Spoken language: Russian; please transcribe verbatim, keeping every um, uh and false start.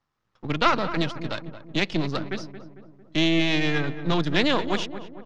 Говорю, да, да, конечно, кидай. Я кину запись. И, на удивление, очень